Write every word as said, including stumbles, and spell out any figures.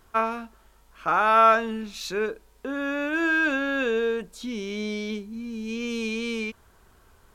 寒食祭。